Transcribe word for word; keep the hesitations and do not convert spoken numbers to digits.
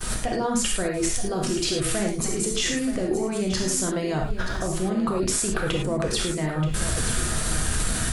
That last phrase, "love you to your friends," is a true though oriental summing up of one great secret of Robert's renown.